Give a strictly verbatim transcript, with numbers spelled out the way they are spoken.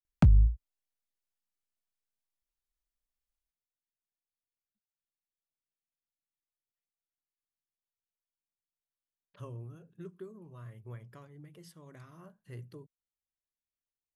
Thường á, lúc trước ngoài ngoài coi mấy cái show đó thì tôi